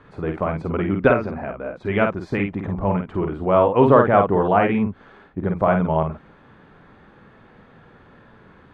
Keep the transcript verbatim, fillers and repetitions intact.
So they find somebody who doesn't have that. So you got the safety component to it as well. Ozark Outdoor Lighting, you can find them on